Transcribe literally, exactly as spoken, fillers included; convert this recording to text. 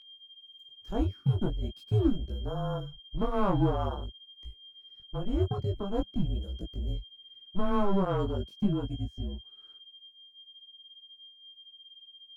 台風がね、来てるんだな。まあわーって。まあ、英語でバラって意味なんだってね。まあわーが来てるわけですよ。